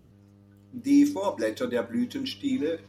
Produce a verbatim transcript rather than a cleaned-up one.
Die Vorblätter der Blütenstiele